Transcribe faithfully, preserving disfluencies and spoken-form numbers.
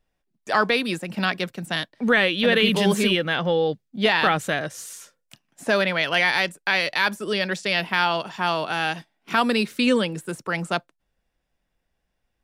our babies. They cannot give consent. Right. You and had agency who, in that whole yeah. process. So anyway, like I, I, I absolutely understand how, how, uh, how many feelings this brings up